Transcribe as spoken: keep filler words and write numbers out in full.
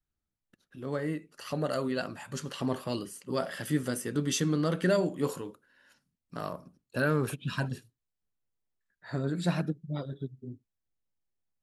اللي هو ايه متحمر قوي، لا ما بحبوش متحمر خالص، اللي هو خفيف بس يا دوب يشم النار كده ويخرج. اه انا ما بشوفش حد. ما بشوفش حد بصراحة بياكل كده.